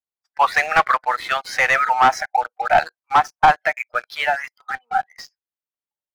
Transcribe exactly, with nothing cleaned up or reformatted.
poseen una proporción cerebro-masa corporal más alta que cualquiera de estos animales.